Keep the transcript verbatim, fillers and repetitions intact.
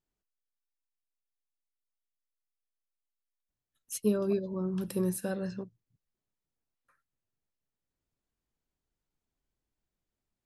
Sí, obvio, Juanjo, tienes toda razón.